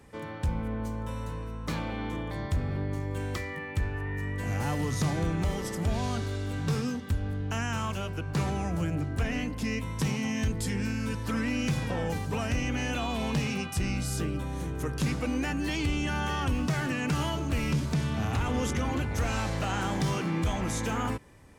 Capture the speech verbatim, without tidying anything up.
I was almost one boot out of the door when the band kicked in. Two, three, four, blame it on E T C for keeping that neon burning on me. I was gonna drive by, wasn't gonna stop.